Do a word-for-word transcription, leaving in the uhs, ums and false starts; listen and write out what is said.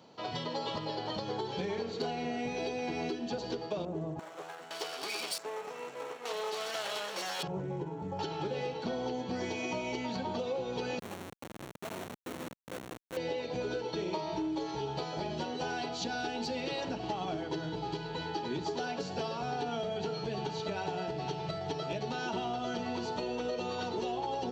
There's land just above, with a cool breeze blowing. A good day when the light shines in the harbor. It's like stars up in the sky, and my heart is full of love.